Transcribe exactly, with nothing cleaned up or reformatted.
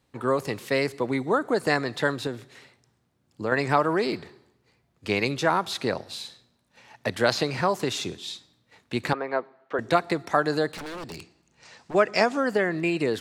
growth in faith, but we work with them in terms of learning how to read, gaining job skills, addressing health issues, becoming a productive part of their community. Whatever their need is,